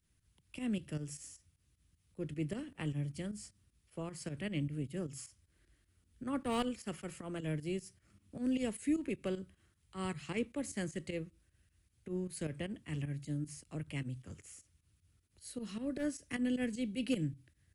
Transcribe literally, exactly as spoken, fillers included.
Chemicals could be the allergens for certain individuals. Not all suffer from allergies, only a few people are hypersensitive to certain allergens or chemicals. So, how does an allergy begin?